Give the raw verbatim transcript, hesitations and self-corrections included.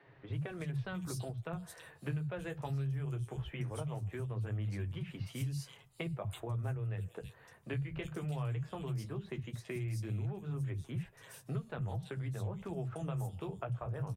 musical, mais le simple constat de ne pas être en mesure de poursuivre l'aventure dans un milieu difficile et parfois malhonnête. Depuis quelques mois, Alexandre Vido s'est fixé de nouveaux objectifs, notamment celui d'un retour aux fondamentaux à travers un